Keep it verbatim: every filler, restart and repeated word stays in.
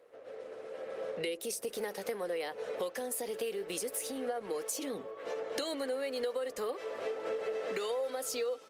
歴史的な建物や保管されている美術品はもちろん、ドームの上に登るとローマ市を